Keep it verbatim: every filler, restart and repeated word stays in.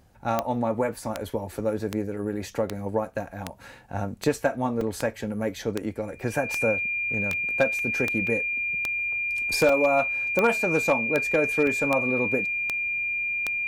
Uh, on my website as well, for those of you that are really struggling. I'll write that out, um, just that one little section, to make sure that you got it, because that's the, you know, that's the tricky bit. So uh, the rest of the song, let's go through some other little bits.